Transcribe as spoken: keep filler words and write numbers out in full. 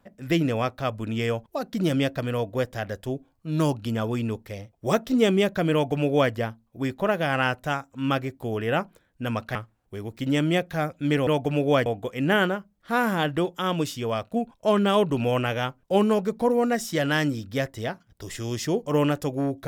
thĩinĩ wa kambuni ĩyo. Wakinyia mĩaka mĩrongo ĩtandatũ no nginya wĩinũke. Wakinyia mĩaka mĩrongo mũgwanja wĩkoraga arata magĩkũrĩra na maka. Wĩgũkinyia mĩaka mĩrongo mũgwanja ĩnana haha andũ a mũciĩ waku ona ũndũ monaga. Ona ũngĩkorwo na ciana nyingĩ atĩa, tũcũcũ, orona tũguka